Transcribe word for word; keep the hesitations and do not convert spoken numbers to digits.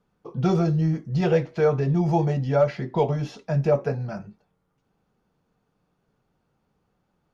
devenu directeur des nouveaux médias chez Corus Entertainment.